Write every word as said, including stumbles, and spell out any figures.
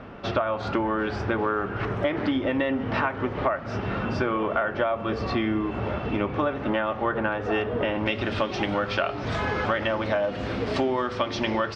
style stores that were empty and then packed with parts. So our job was to, you know, pull everything out, organize it, and make it a functioning workshop. Right now we have four functioning workshops.